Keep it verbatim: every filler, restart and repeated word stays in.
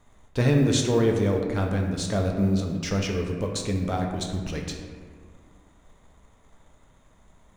To him, the story of the old cabin, the skeletons, and the treasure of a buckskin bag was complete.